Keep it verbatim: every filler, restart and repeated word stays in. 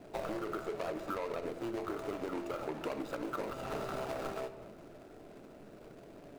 Quiero que sepáis lo agradecido que estoy de luchar junto a mis amigos.